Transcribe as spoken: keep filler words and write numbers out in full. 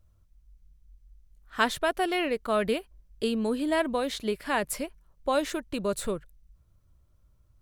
হাসপাতালের রেকর্ডে এই মহিলার বয়স লেখা আছে পঁয়ষট্টি বছর।